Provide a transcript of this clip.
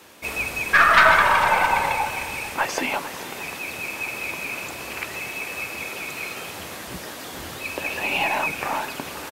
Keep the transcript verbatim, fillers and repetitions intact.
I see him. There's a hand out front.